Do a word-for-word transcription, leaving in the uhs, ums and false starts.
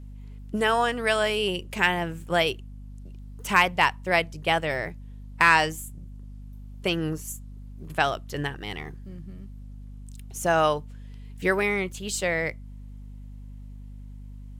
no one really kind of like tied that thread together as things developed in that manner. Mm-hmm. So if you're wearing a t-shirt